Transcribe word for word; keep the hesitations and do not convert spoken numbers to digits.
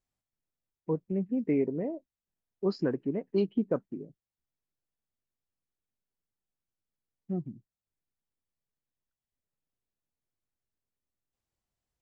उतनी ही देर में उस लड़की ने एक ही कप पिया। हम्म हम्म।